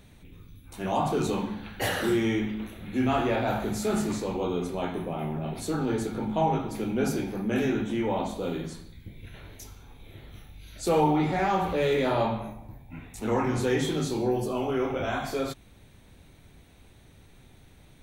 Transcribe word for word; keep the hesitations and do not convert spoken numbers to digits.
In autism, we do not yet have consensus on whether it's microbiome or not. Certainly it's a component that's been missing from many of the G W A S studies. So we have a, um, an organization that's the world's only open access